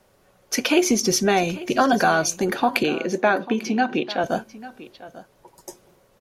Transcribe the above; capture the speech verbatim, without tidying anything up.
To Casey's dismay, the Honor Guards think hockey is about beating up each other.